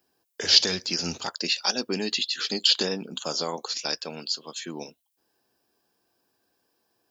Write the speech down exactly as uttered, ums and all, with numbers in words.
Es stellt diesen praktisch alle benötigte Schnittstellen und Versorgungsleitungen zur Verfügung.